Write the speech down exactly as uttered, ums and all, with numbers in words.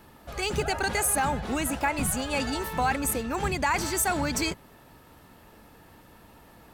Tem que ter proteção. Use camisinha e informe-se em uma unidade de saúde.